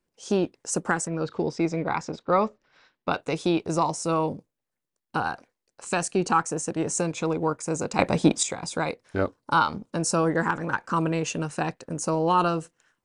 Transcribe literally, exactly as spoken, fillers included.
heat suppressing those cool season grasses' growth, but the heat is also, uh, fescue toxicity essentially works as a type of heat stress, right? Yep. Um, and so you're having that combination effect. And so a lot of